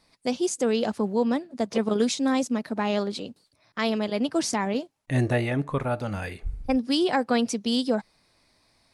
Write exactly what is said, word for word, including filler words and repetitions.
The History of a Woman That Revolutionized Microbiology. I am Eleni Korsari. And I am Corrado Nai. And we are going to be your